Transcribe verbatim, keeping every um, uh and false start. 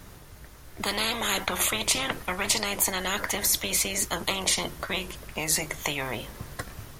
The name Hypophrygian originates in an active species of ancient Greek music theory.